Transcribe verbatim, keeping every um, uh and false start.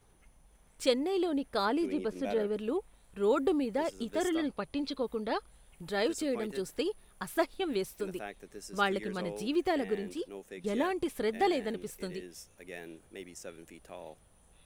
చెన్నైలోని college bus డ్రైవర్లు road మీద ఇతరులని పట్టించుకోకుండా డ్రైవ్ చేయడం చూస్తే అసహ్యం వేస్తుంది. వాళ్ళకి మన జీవితాల గురించి ఎలాంటి శ్రద్ధ లేదనిపిస్తుంది.